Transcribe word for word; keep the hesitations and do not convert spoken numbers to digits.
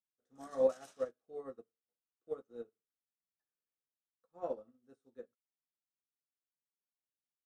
tomorrow after I pour the pour the column, this will get